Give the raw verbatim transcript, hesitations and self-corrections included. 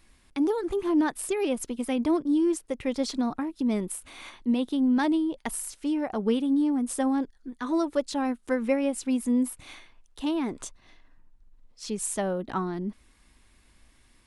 And don't think I'm not serious because I don't use the traditional arguments. Making money, a sphere awaiting you, and so on, all of which are, for various reasons, can't. She sewed on.